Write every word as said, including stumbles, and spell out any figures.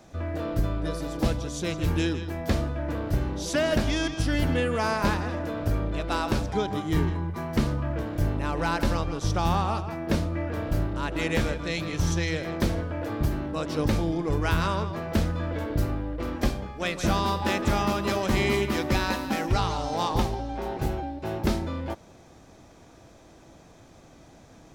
This is what you said you'd do. Said you'd treat me right if I was good to you. Now right from the start, I did everything you said, but you fool around. When something's on your head, you got me wrong.